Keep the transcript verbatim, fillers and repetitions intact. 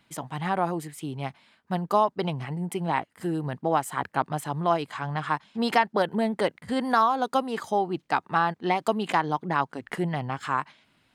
สองพันห้าร้อยหกสิบสี่เนี่ยมันก็เป็นอย่างนั้นจริงๆแหละคือเหมือนประวัติศาสตร์กลับมาซ้ำรอยอีกครั้งนะคะมีการเปิดเมืองเกิดขึ้นเนาะแล้วก็มีโควิดกลับมาและก็มีการล็อกดาวน์เกิดขึ้นน่ะนะคะ